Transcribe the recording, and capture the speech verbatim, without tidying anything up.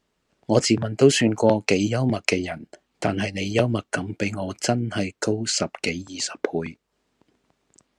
我自問都算個幾幽默嘅人，但係你幽默感比我真係高十幾二十倍